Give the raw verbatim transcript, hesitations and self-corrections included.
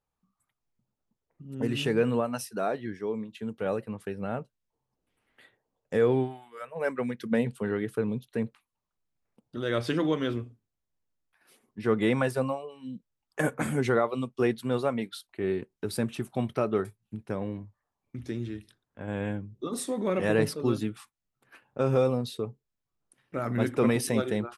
Ele chegando Hum, lá na cidade, o Joe mentindo pra ela que não fez nada. Eu, eu não lembro muito bem, foi, joguei faz muito tempo. que legal. Você jogou mesmo? Joguei, mas eu não. Eu jogava no Play dos meus amigos, porque eu sempre tive computador. Então, Entendi. é, Lançou agora pro era computador. exclusivo. Aham, lançou. Pra Mas meio que pra tomei sem tempo. popularizar.